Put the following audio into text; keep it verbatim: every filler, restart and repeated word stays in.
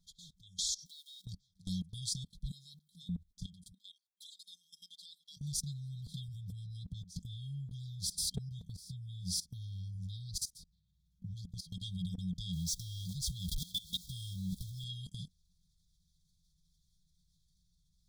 You're streaming the basic Python code taken from it. Listening room here in Grand Rapids, you guys started a series uh, last, not this weekend, we don't know what day it is, uh, this week, um, where